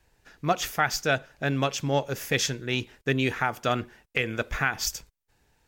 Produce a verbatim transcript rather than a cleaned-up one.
much faster and much more efficiently than you have done in the past.